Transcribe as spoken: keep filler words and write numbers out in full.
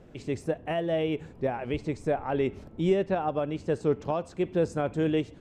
wichtigste Ally, der wichtigste Alliierte, aber nichtsdestotrotz gibt es natürlich